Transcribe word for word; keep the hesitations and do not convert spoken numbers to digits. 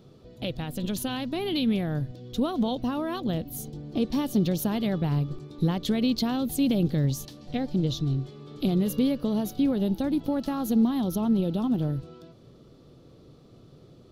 A passenger side vanity mirror, twelve volt power outlets, a passenger side airbag, latch-ready child seat anchors, air conditioning, and this vehicle has fewer than thirty-four thousand miles on the odometer.